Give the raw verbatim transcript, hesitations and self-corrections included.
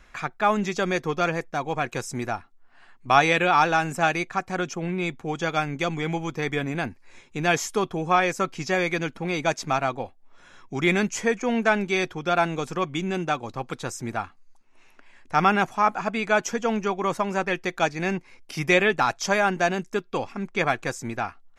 가까운 지점에 도달을 했다고 밝혔습니다. 마예르 알 안사리 카타르 총리 보좌관 겸 외무부 대변인은 이날 수도 도하에서 기자회견을 통해 이같이 말하고 우리는 최종 단계에 도달한 것으로 믿는다고 덧붙였습니다. 다만 합의가 최종적으로 성사될 때까지는 기대를 낮춰야 한다는 뜻도 함께 밝혔습니다.